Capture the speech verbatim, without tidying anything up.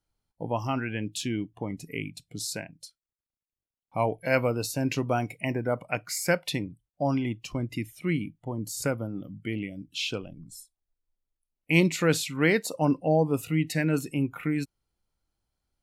of one hundred two point eight percent. However, the central bank ended up accepting only twenty-three point seven billion shillings. Interest rates on all the three tenors increased